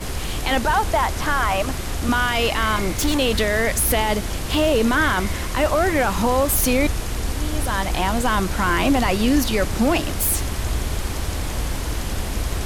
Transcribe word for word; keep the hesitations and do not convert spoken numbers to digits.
And about that time, my um, teenager said, hey, Mom, I ordered a whole series on Amazon Prime and I used your points.